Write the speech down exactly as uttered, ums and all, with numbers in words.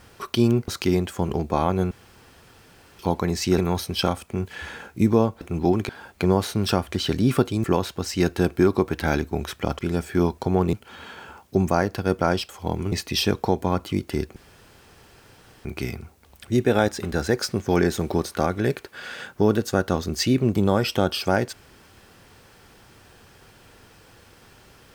ging, ausgehend von urbanen organisierten Genossenschaften über wohngenossenschaftliche Lieferdienste, flossbasierte Bürgerbeteiligungsplattformen für Kommunen, um weitere Beispielformen Kooperativitäten gehen. Wie bereits in der sechsten Vorlesung kurz dargelegt, wurde zweitausendsieben die Neustadt Schweiz